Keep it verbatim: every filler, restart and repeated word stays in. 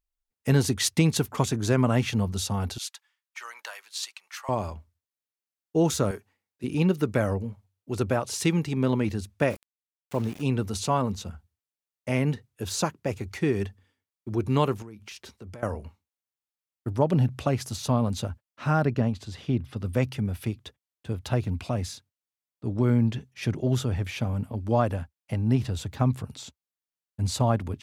and his extensive cross-examination of the scientist during David's second trial. Also, the end of the barrel was about seventy millimetres back from the end of the silencer, and if suckback occurred, it would not have reached the barrel. If Robin had placed the silencer hard against his head for the vacuum effect to have taken place, the wound should also have shown a wider and neater circumference, inside which